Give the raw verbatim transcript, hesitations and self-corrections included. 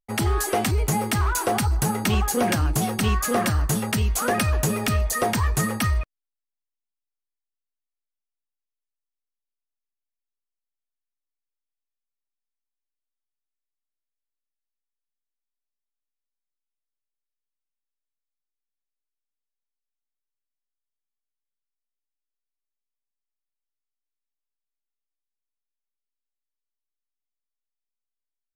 Mithun Raj, Mithun Raj, Mithun Raj, Mithun Raj.